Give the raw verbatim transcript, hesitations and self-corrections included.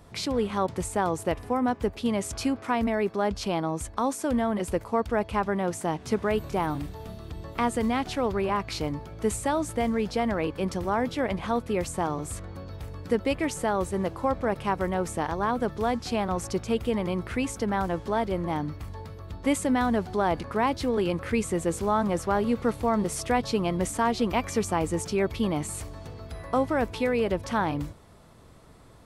actually help the cells that form up the penis' two primary blood channels, also known as the corpora cavernosa, to break down. As a natural reaction, the cells then regenerate into larger and healthier cells. The bigger cells in the corpora cavernosa allow the blood channels to take in an increased amount of blood in them. This amount of blood gradually increases as long as while you perform the stretching and massaging exercises to your penis. Over a period of time,